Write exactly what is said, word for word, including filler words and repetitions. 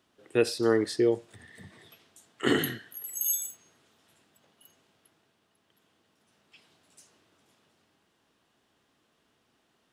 Veston ring seal.